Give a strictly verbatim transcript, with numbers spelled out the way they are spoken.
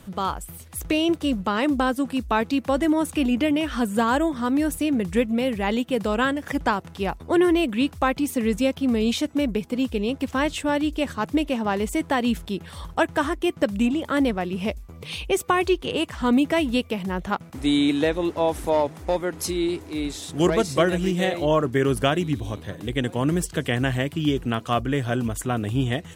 बास। स्पेन की बाएं बाजू की पार्टी पोदेमोस के लीडर ने हजारों हामियों से मैड्रिड में रैली के दौरान खिताब किया। उन्होंने ग्रीक पार्टी सिरिजा की मईशत में बेहतरी के लिए किफायतशुमारी के खात्मे के हवाले से तारीफ की और कहा कि तब्दीली आने वाली है। इस पार्टी के एक हामी का ये कहना था, गुर्बत बढ़ रही है और बेरोजगारी भी बहुत है, लेकिन इकोनॉमिस्ट का कहना है कि ये एक नाकाबिले हल मसला नहीं है।